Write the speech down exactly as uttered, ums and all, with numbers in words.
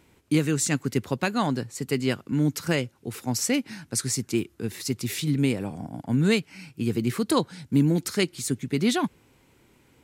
Il y avait aussi un côté propagande, c'est-à-dire montrer aux Français, parce que c'était, euh, c'était filmé alors en, en muet, et il y avait des photos, mais montrer qu'ils s'occupaient des gens.